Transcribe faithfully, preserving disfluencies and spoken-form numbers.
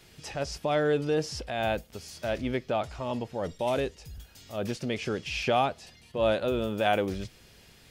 Test fire this at, the, at evic dot com before I bought it, uh, just to make sure it shot. But other than that, it was just